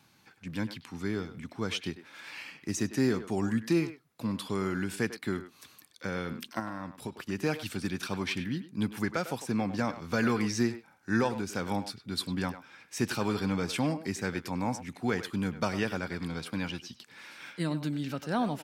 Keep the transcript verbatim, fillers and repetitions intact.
du bien qu'ils pouvaient euh, du coup acheter. Et c'était pour lutter contre le fait que euh, un propriétaire qui faisait des travaux chez lui ne pouvait pas forcément bien valoriser lors de sa vente de son bien ses travaux de rénovation, et ça avait tendance du coup à être une barrière à la rénovation énergétique. Et en deux mille vingt et un, on en